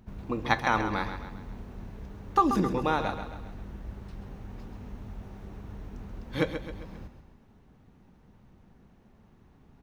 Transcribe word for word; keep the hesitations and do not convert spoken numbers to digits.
มึงแพ็คตามมึงมาต้องสนุกมากๆอ่ะ